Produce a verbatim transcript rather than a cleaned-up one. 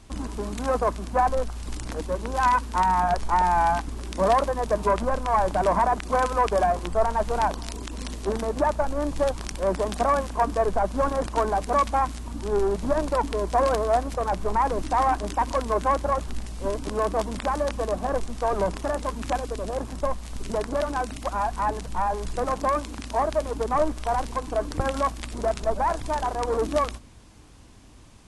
Distinguidos oficiales, eh, venía a, a, por órdenes del gobierno a desalojar al pueblo de la emisora nacional. Inmediatamente eh, se entró en conversaciones con la tropa y viendo que todo el ejército nacional estaba, está con nosotros, eh, los oficiales del ejército, los tres oficiales del ejército, le dieron al, al, al pelotón órdenes de no disparar contra el pueblo y de plegarse a la revolución.